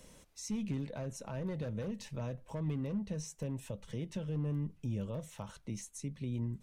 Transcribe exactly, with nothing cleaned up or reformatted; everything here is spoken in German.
Sie gilt als eine der weltweit prominentesten Vertreterinnen ihrer Fachdisziplin.